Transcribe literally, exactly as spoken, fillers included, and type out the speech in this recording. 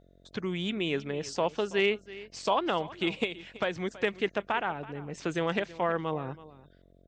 construir mesmo, é só fazer, só não, porque faz muito tempo que ele tá parado, né? Mas fazer uma reforma lá.